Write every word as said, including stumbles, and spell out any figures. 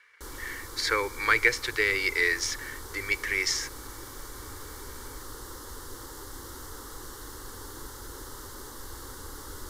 So my guest today is Dimitris.